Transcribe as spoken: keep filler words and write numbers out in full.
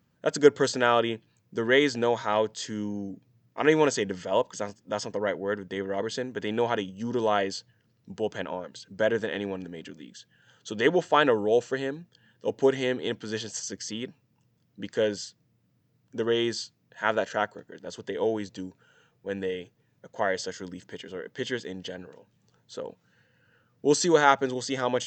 that's a good personality. The Rays know how to, I don't even want to say develop, because that's, that's not the right word with David Robertson, but they know how to utilize bullpen arms better than anyone in the major leagues. So they will find a role for him. They'll put him in positions to succeed because the Rays have that track record. That's what they always do when they acquire such relief pitchers or pitchers in general. So we'll see what happens. We'll see how much